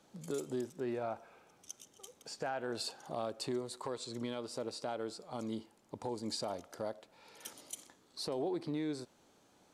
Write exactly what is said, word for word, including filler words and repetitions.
the, the, the uh, stators uh, too. Of course, there's going to be another set of stators on the opposing side, correct? So what we can use